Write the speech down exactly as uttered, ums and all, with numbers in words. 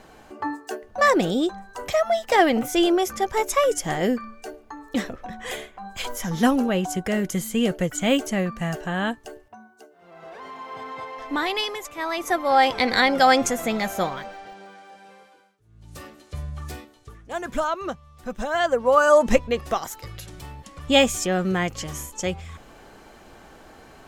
Mummy, can we go and see Mister Potato? It's a long way to go to see a potato, Peppa. My name is Kelly Savoy and I'm going to sing a song. Nanny Plum, prepare the royal picnic basket. Yes, Your Majesty.